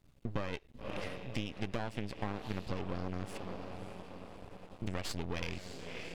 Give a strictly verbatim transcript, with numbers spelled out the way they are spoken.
but the the Dolphins aren't going to play well enough the rest of the way